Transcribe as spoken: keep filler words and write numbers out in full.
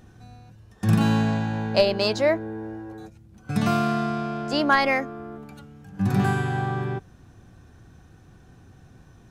A major, D minor,